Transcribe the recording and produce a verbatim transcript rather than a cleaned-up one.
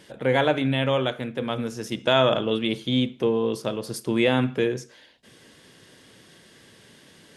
regala dinero a la gente más necesitada, a los viejitos, a los estudiantes.